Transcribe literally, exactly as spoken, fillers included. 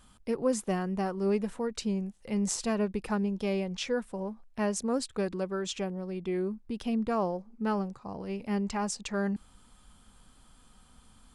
It was then that Louis the Fourteenth, instead of becoming gay and cheerful, as most good livers generally do, became dull, melancholy, and taciturn.